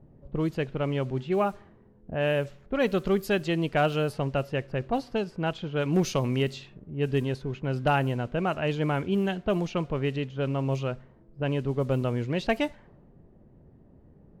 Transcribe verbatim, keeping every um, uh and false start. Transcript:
trójce, która mnie obudziła, w której to trójce dziennikarze są tacy jak tutaj post, to znaczy, że muszą mieć jedynie słuszne zdanie na temat, a jeżeli mają inne, to muszą powiedzieć, że no może za niedługo będą już mieć takie.